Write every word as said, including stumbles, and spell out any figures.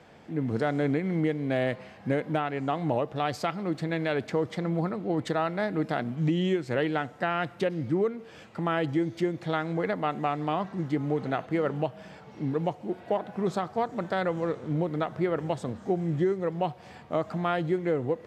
ra nơi những miền này na để nóng mỏi phai sáng đôi chân này là cho chân muốn nó ngồi tràn đấy đôi thằng đi sẽ đây là ca chân yuan mai dương chương khang mới là bàn bàn máu cũng chỉ một tận phía và bỏ bỏ cót cruza cót bàn tay là một tận phía và bỏ sòng cung dương rồi bỏ mai dương đều vượt